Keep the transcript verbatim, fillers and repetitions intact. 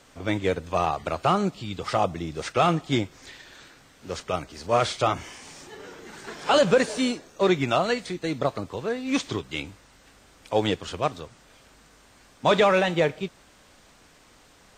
Węgier dwa bratanki, do szabli, do szklanki, do szklanki zwłaszcza. Ale w wersji oryginalnej, czyli tej bratankowej, już trudniej. A u mnie, proszę bardzo. Modzior lędzierki.